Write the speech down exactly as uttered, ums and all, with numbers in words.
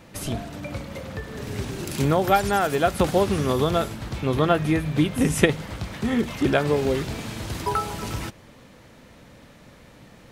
Sí. Si no gana The Last of Us, nos dona, nos dona diez bits ese chilango, güey.